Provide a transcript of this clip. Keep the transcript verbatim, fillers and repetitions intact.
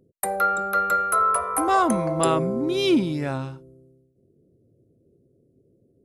Mamma mia!